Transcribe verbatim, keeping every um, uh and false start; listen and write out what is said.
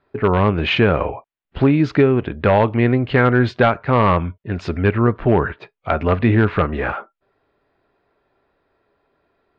or on the show, please go to dog man encounters dot com and submit a report. I'd love to hear from you.